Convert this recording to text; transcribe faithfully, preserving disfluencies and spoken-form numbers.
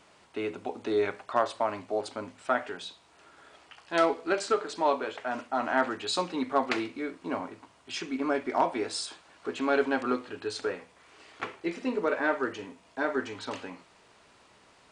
the, the, the corresponding Boltzmann factors. Now let's look a small bit on, on averages, something you probably, you, you know, it, it should be, it might be obvious, but you might have never looked at it this way. If you think about averaging, averaging something,